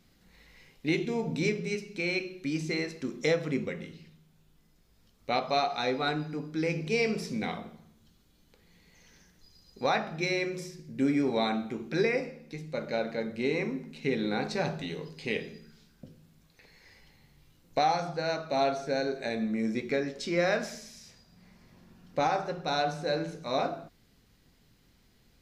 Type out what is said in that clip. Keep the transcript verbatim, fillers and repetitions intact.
Ritu, give these cake pieces to everybody. Papa, I want to play games now. What games do you want to play? किस प्रकार का game खेलना चाहती हो? खेल. Pass the parcel and musical chairs. Pass the parcels or